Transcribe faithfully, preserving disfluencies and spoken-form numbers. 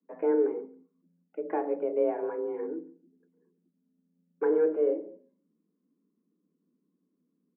lakene tye kati ki diro ma nyen ma nyutti